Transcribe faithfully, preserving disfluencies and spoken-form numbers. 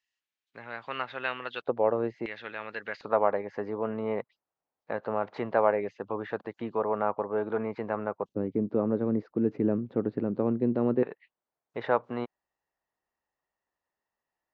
দেখো এখন আসলে আমরা যত বড় হয়েছি আসলে আমাদের ব্যস্ততা বাড়ে গেছে জীবন নিয়ে। আহ, তোমার চিন্তা বাড়ে গেছে ভবিষ্যতে কি করব না করবো এগুলো নিয়ে চিন্তা ভাবনা করতে হয়, কিন্তু আমরা যখন স্কুলে ছিলাম ছোট ছিলাম তখন কিন্তু আমাদের এসব নিয়ে